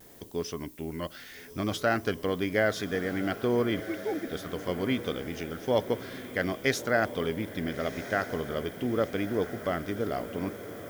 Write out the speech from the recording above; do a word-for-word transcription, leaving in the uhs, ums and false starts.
Corso notturno. Nonostante il prodigarsi dei rianimatori, il compito è stato favorito dai vigili del fuoco che hanno estratto le vittime dall'abitacolo della vettura per i due occupanti dell'auto